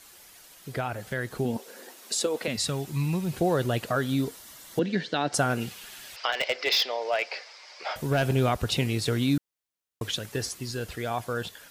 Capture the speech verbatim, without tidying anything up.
Got it. Very cool. So, okay. So moving forward, like, are you, what are your thoughts on, on additional like revenue opportunities? Are you like this, these are the three offers,